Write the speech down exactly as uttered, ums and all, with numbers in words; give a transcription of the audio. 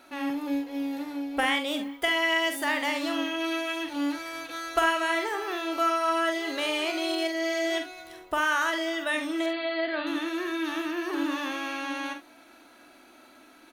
பனித்த சடையும் பவளங்கோல் மேனியில் பால் வண்ணரும்